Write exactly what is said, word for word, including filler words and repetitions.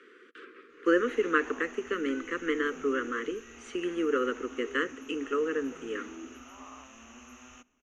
Podem afirmar que pràcticament cap mena de programari, sigui lliure o de propietat, inclou garantia.